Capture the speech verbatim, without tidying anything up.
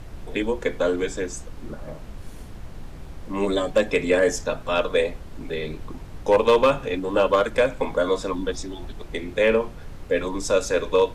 Digo que tal vez es la mulata quería escapar de, de Córdoba en una barca, comprándose a un vecino de Quintero, pero un sacerdote